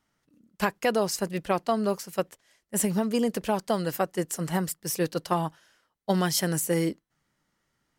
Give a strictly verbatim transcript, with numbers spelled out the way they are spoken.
tackade oss för att vi pratade om det också. För att jag säger, man vill inte prata om det för att det är ett sånt hemskt beslut att ta om man känner sig